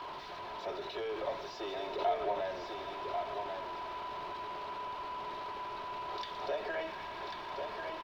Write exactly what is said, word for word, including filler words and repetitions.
So the curve of the ceiling at one end. Ceiling at one end. Decorate. Decorate.